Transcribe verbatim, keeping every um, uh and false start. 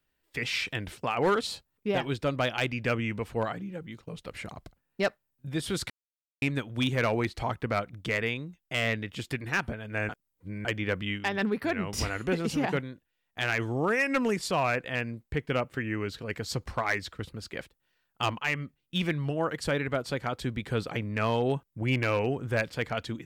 Fish and Flowers. Yeah. That was done by I D W before I D W closed up shop. Yep. This was kind of a game that we had always talked about getting, and it just didn't happen. And then I D W and then we couldn't. You know, went out of business yeah. and we couldn't. And I randomly saw it and picked it up for you as like a surprise Christmas gift. Um, I'm even more excited about Saikatsu because I know, we know that Saikatsu